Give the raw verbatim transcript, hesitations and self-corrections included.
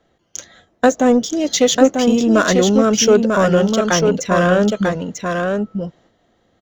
از تنگی چشم پیل معلومم شد آنان که غنی‌ترند